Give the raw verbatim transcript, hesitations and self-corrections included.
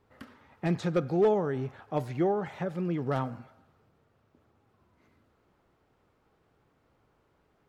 and to the glory of your heavenly realm.